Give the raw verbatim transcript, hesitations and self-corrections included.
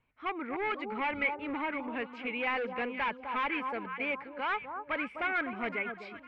हम रोज घर में इम्हर उम्हर छिड़ियाल गंदा थारी सब देख कर परेशान भ जाई छी।